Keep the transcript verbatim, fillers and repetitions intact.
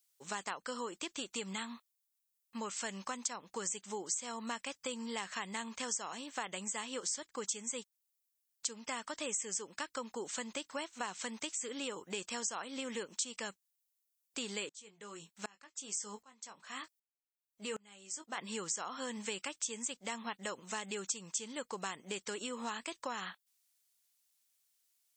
và tạo cơ hội tiếp thị tiềm năng. Một phần quan trọng của dịch vụ ét e o marketing là khả năng theo dõi và đánh giá hiệu suất của chiến dịch. Chúng ta có thể sử dụng các công cụ phân tích web và phân tích dữ liệu để theo dõi lưu lượng truy cập, tỷ lệ chuyển đổi và các chỉ số quan trọng khác. Điều này giúp bạn hiểu rõ hơn về cách chiến dịch đang hoạt động và điều chỉnh chiến lược của bạn để tối ưu hóa kết quả.